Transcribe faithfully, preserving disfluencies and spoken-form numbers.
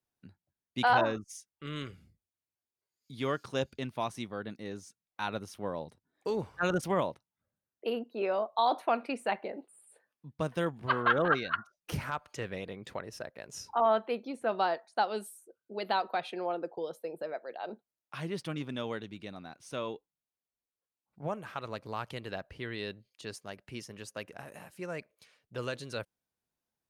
Oh. Because Mm. your clip in Fosse Verdon is out of this world. Ooh. Out of this world. Thank you. All twenty seconds. But they're brilliant. Captivating twenty seconds. Oh, thank you so much. That was, without question, one of the coolest things I've ever done. I just don't even know where to begin on that. So one, how to, like, lock into that period, just, like, piece and just, like I I feel like the Legends of